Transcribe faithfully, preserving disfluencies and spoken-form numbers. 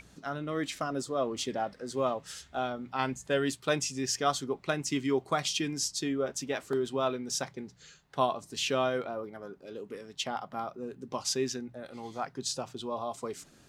And a Norwich fan as well, we should add as well. Um, and there is plenty to discuss. We've got plenty of your questions to uh, to get through as well in the second part of the show. Uh, we're going to have a, a little bit of a chat about the, the buses and, and all that good stuff as well halfway through.